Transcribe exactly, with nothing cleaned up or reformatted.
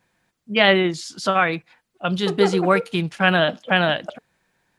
Yeah, it is. Sorry. I'm just busy working, trying to trying to